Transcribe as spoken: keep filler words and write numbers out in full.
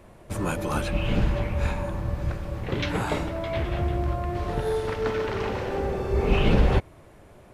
Of my blood.